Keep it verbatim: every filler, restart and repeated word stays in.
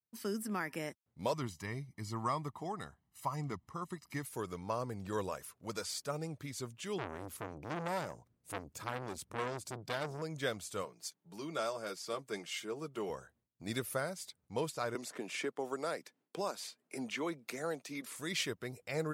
Foods Market. Mother's Day is around the corner. Find the perfect gift for the mom in your life with a stunning piece of jewelry from Blue Nile. From timeless pearls to dazzling gemstones, Blue Nile has something she'll adore. Need it fast? Most items can ship overnight. Plus, enjoy guaranteed free shipping and